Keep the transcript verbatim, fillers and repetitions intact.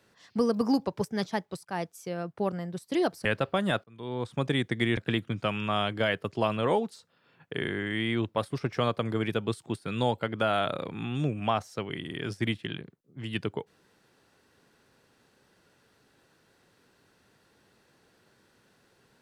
Было бы глупо пус начать пускать, э, порноиндустрию абсо Это понятно. Ну, смотри, ты говоришь кликнуть там на гайд от Ланы Роудс, э, и вот послушать, чё она там говорит об искусстве. Но когда, м, ну, массовый зритель видит такое